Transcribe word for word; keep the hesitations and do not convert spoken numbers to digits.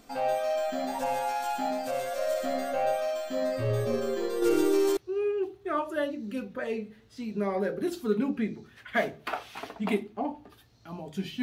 Mm, you know what I'm saying? You can get paid, cheat and all that, but this is for the new people. Hey, you get, oh, I'm on to shoot.